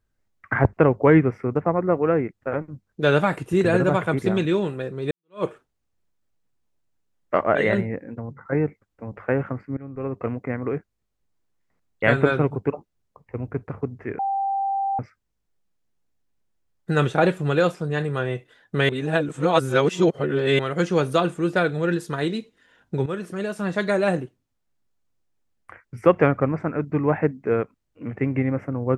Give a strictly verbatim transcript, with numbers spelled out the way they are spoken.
حتى لو كويس بس دفع مبلغ قليل، فاهم؟ ده دفع كتير، لكن ده الاهلي دفع دفع كتير يا 50 عم. مليون م- مليون دولار. آه، آه، تخيل. يعني انت متخيل انت متخيل خمسين مليون دولار كان ممكن يعملوا ايه؟ يعني انت مثلا كان كنت كنت ممكن تاخد مثلا. انا مش عارف هما ليه اصلا يعني ما ما يلاقي الفلوس يوزعوش، ما يروحوش يوزعوا الفلوس دي على الجمهور الاسماعيلي. الجمهور الاسماعيلي اصلا هيشجع الاهلي. بالظبط، يعني كان مثلا ادوا الواحد آه، ميتين جنيه مثلا،